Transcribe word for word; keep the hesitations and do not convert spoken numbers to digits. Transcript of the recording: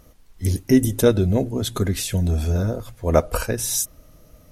Il édita de nombreuses collections de vers pour la presse.